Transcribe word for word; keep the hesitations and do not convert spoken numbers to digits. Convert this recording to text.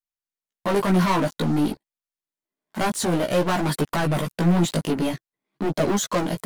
Oliko ne haudattu niin? Ratsuille ei varmasti kaiverrettu muistokiviä, mutta uskon, että